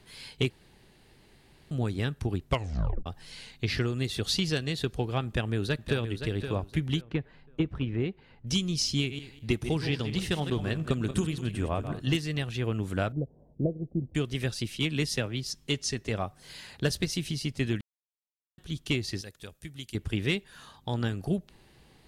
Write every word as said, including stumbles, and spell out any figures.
et moyens pour y parvenir. Échelonné sur six années, ce programme permet aux acteurs du territoire public et privé d'initier des projets dans différents domaines comme le tourisme durable, les énergies renouvelables, l'agriculture diversifiée, les services, et cetera. La spécificité de l'impliquer ces acteurs publics et privés en un groupe